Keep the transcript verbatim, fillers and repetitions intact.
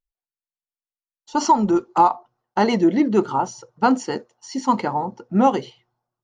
soixante-deux A allée de l'Île de Grâce, vingt-sept, six cent quarante, Merey